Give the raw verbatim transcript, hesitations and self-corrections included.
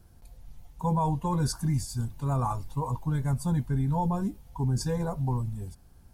Come autore scrisse, tra l'altro, alcune canzoni per i Nomadi come "Sera bolognese".